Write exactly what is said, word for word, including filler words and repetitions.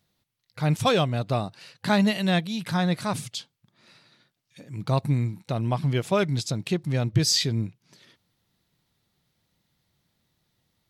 Kein Feuer mehr da, keine Energie, keine Kraft. Im Garten, dann machen wir Folgendes, dann kippen wir ein bisschen